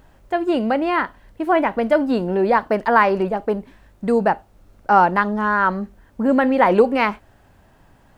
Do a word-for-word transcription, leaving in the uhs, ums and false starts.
เจ้าหญิงปะเนี่ยพี่เฟิร์นอยากเป็นเจ้าหญิงหรืออยากเป็นอะไรหรืออยากเป็นดูแบบเอ่อนางงามคือมันมีหลายลุคไง